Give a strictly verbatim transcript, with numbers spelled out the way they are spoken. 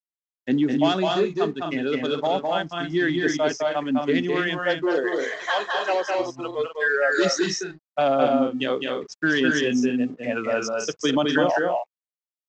And you, and finally, you finally did come to Canada, Canada, but of all times of the year, you decided to come in January and February. Tell us a little bit about your uh, recent, uh, you know, you know, experience in, in Canada, specifically Montreal.